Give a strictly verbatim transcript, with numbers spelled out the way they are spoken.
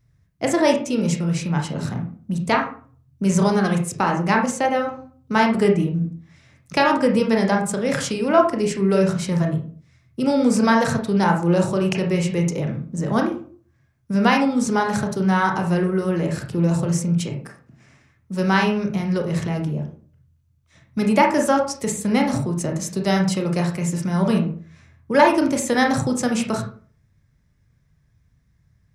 איזה רהיטים יש ברשימה שלכם? מיטה? מזרון על הרצפה, זה גם בסדר? מה עם בגדים? כמה בגדים בן אדם צריך שיהיו לו כדי שהוא לא יחשב עני? אם הוא מוזמן לחתונה והוא לא יכול להתלבש בהתאם, זה עוני? ומה אם הוא מוזמן לחתונה אבל הוא לא הולך כי הוא לא יכול לשים צ'ק? ומה אם אין לו איך להגיע? מדידה כזאת תסנן החוצה את הסטודנט שלוקח כסף מההורים. אולי גם תסנן החוצה משפחה.